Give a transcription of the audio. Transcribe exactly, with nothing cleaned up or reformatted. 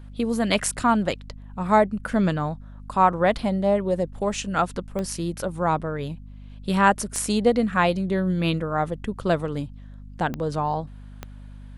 He was an ex-convict, a hardened criminal, caught red-handed with a portion of the proceeds of robbery. He had succeeded in hiding the remainder of it too cleverly. That was all.